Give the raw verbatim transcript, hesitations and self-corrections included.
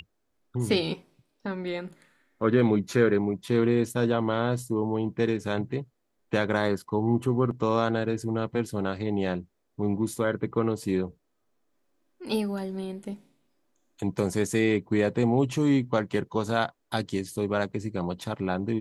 Mm. Sí, también. Oye, muy chévere, muy chévere esta llamada, estuvo muy interesante. Te agradezco mucho por todo, Ana, eres una persona genial. Un gusto haberte conocido. Igualmente. Entonces, eh, cuídate mucho y cualquier cosa, aquí estoy para que sigamos charlando.